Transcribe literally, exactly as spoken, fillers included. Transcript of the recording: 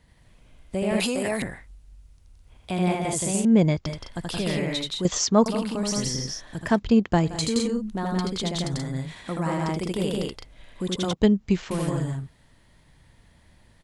They are here. And at the same minute, a carriage with smoking horses, accompanied by two mounted gentlemen, arrived at the gate, which opened before them.